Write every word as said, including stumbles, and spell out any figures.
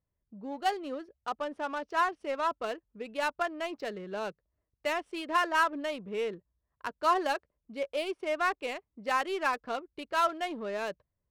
Google news अपन समाचार सेवा पर विज्ञापन नहि चलेलक, तेँ सीधा लाभ नहि भेल आ कहलक जे एहि सेवाकेँ जारी राखब टिकाउ नहि होयत।